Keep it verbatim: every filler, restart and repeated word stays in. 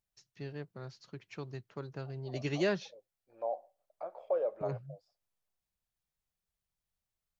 Inspiré par la structure des toiles d'araignée. Les grillages? Non. Incroyable la Mhm. réponse.